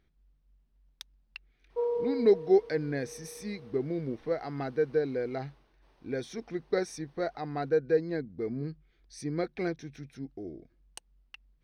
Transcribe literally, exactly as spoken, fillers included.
Nu nogo ene si si gbemumu ƒe amadede le la le suklikpe si ƒe amadede nye gbemu si meklẽ tututu o.